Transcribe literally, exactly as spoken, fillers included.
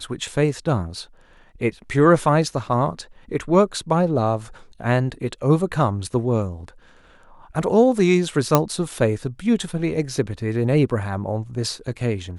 which faith does. It purifies the heart, it works by love, and it overcomes the world. And all these results of faith are beautifully exhibited in Abraham on this occasion.